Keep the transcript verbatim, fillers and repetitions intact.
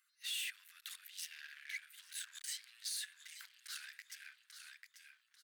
Sur votre visage, vos sourcils se décontractent.